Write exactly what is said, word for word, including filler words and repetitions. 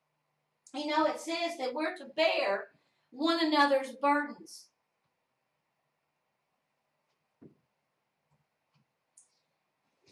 You know, it says that we're to bear one another's burdens.